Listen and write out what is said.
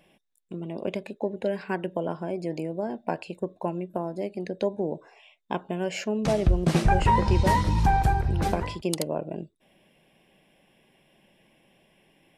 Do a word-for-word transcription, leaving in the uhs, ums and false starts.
মানে ওইটাকে কবুতরের হাট বলা হয়, যদিও বা পাখি খুব কমই পাওয়া যায়, কিন্তু তবুও আপনারা সোমবার এবং বৃহস্পতিবার পাখি কিনতে পারবেন।